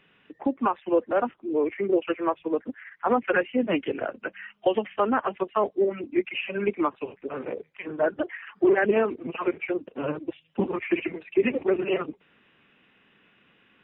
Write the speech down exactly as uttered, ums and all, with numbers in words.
ko'p mahsulotlar, shunga o'xshash mahsulotlar hammasi Rossiyadan kelardi. Qozog'istondan asosan un yoki shirinlik mahsulotlari kelardi. Ularni ham uchun biz to'g'ri tushunishimiz kerak. Ularni ham